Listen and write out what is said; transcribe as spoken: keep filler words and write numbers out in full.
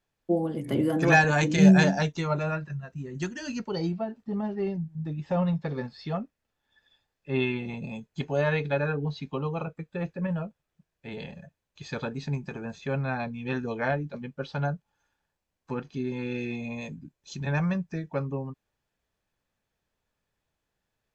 o le está ayudando Claro, bastante hay al que, hay, niño. hay que evaluar alternativas. Yo creo que por ahí va el tema de, de quizás una intervención eh, que pueda declarar algún psicólogo respecto a este menor, eh, que se realice una intervención a nivel de hogar y también personal, porque generalmente cuando